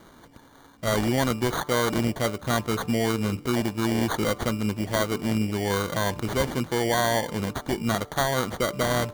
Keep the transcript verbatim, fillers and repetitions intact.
Uh, you want to discard any type of compost more than three degrees, so that's something if you have it in your uh, possession for a while and it's getting out of tolerance that bad,